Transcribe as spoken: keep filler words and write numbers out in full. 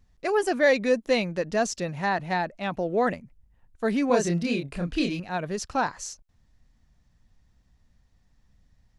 It was a very good thing that Dustin had had ample warning, for he was indeed competing out of his class.